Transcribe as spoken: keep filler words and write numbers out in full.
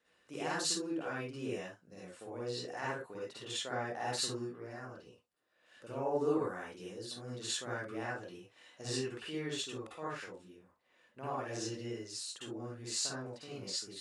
The absolute idea, therefore, is adequate to describe absolute reality. But all lower ideas only describe reality as it appears to a partial view, not as it is to one who simultaneously